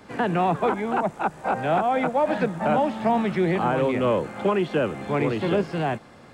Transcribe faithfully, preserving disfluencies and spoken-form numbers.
No, you... No, you... What was the most homers you hit in one year? I don't know. twenty-seven. twenty-seven. Listen to that.